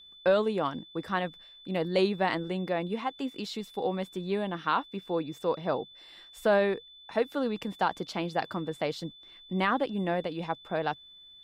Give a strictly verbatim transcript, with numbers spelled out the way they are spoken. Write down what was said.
early on, we kind of, you know, lever and linger, and you had these issues for almost a year and a half before you sought help. So hopefully we can start to change that conversation. Now that you know that you have prolapse,